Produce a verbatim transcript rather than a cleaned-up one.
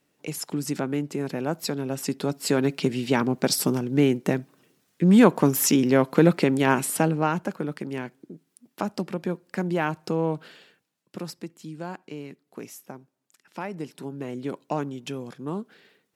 esclusivamente in relazione alla situazione che viviamo personalmente. Il mio consiglio, quello che mi ha salvata, quello che mi ha fatto proprio cambiato prospettiva è questa: fai del tuo meglio ogni giorno